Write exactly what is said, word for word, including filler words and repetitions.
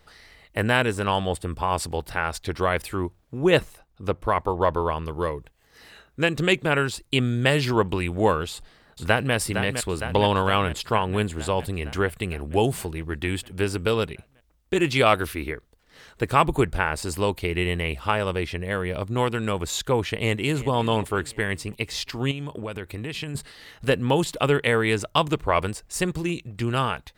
And that is an almost impossible task to drive through with the proper rubber on the road. Then to make matters immeasurably worse, that messy that mix was blown around in strong winds, resulting in drifting and woefully reduced visibility. Bit of geography here. The Cobequid Pass is located in a high-elevation area of northern Nova Scotia and is well known for experiencing extreme weather conditions that most other areas of the province simply do not.